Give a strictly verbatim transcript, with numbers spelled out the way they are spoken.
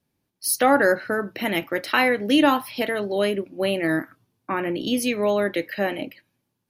Starter Herb Pennock retired leadoff hitter Lloyd Waner on an easy roller to Koenig.